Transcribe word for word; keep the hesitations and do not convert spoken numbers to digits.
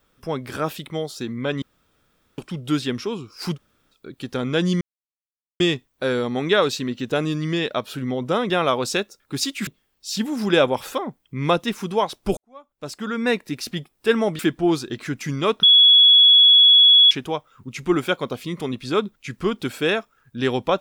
point graphiquement c'est magnifique. Surtout deuxième chose, Food, qui est un animé, euh, un manga aussi, mais qui est un animé absolument dingue, hein, la recette, que si tu, si vous voulez avoir faim, matez Food Wars. Pourquoi ? Parce que le mec t'explique tellement bien, tu fais pause et que tu notes chez toi, ou tu peux le faire quand t'as fini ton épisode, tu peux te faire les repas